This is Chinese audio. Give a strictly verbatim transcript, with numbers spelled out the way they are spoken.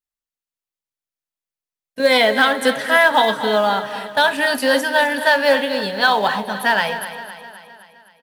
对，当时觉得太好喝了，当时就觉得就算是再为了这个饮料，我还想再来一次。